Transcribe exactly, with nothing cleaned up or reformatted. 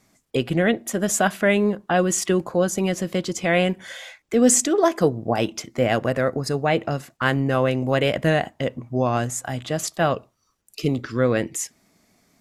ignorant to the suffering I was still causing as a vegetarian, there was still like a weight there, whether it was a weight of unknowing, whatever it was. I just felt congruent